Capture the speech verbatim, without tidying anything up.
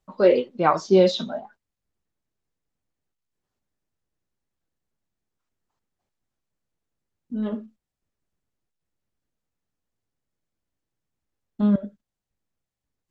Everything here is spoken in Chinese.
会聊些什么呀？嗯嗯